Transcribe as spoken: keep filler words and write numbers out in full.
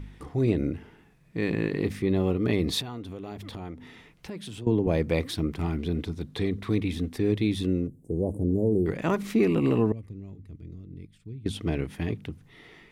When, uh, if you know what I mean, Sounds of a Lifetime takes us all the way back sometimes into the twenties and thirties and the rock and roll era. I feel a little rock and roll coming on next week, as a matter of fact.